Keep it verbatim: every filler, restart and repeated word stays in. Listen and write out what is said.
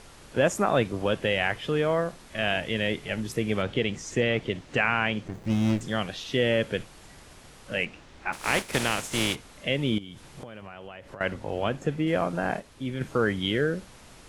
that's not like what they actually are. Uh, you know, I'm just thinking about getting sick and dying, disease. You're on a ship, and like I could not see any point in my life where I'd want to be on that, even for a year.